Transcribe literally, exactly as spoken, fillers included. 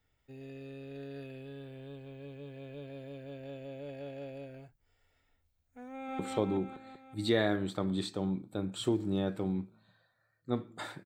Do przodu widziałem już tam gdzieś tą, ten przód, nie, tą, no